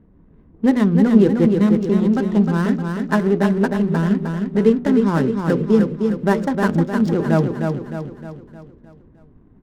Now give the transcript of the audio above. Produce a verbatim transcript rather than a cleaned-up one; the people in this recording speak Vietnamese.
Ngân hàng Nông nghiệp Việt Nam chi nhánh Bắc Thanh Hóa, Agribank Bắc Thanh Bá đã đến thăm hỏi, động viên và trao tặng một trăm triệu đồng